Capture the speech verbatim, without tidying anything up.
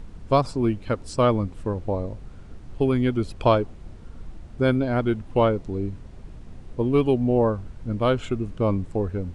Vasily kept silent for a while, pulling at his pipe, then added quietly, "A little more, and I should have done for him."